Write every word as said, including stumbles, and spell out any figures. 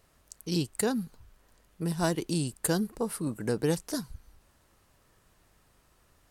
Ikøn. Vi har ikøn på fuglebrettet.